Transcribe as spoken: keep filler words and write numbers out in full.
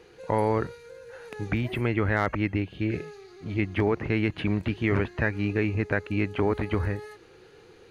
और बीच में जो है आप ये देखिए ये जोत है, ये चिमटी की व्यवस्था की गई है ताकि ये जोत जो है